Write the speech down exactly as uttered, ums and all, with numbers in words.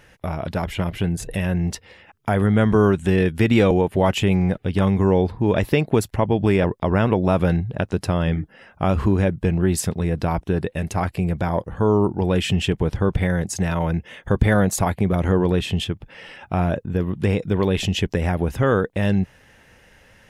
uh, adoption options. And I remember the video of watching a young girl who I think was probably a, around eleven at the time, uh, who had been recently adopted, and talking about her relationship with her parents now, and her parents talking about her relationship, uh, the they, the relationship they have with her. And